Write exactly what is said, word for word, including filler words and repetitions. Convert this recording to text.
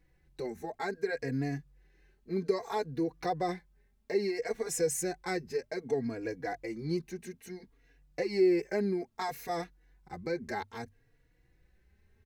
etɔ̃ vɔ adre ene. Ŋdɔ ado kaba eye eƒe sesẽ adze egɔme le ga enyi tututu eye enu afa abe ga at